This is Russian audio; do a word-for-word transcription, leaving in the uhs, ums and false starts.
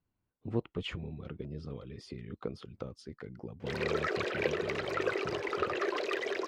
Вот почему мы организовали серию консультаций как глобального, так и регионального характера.